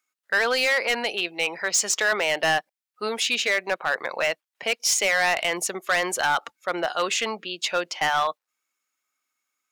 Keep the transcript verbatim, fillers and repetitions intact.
Earlier in the evening, her sister Amanda, whom she shared an apartment with, picked Sarah and some friends up from the Ocean Beach Hotel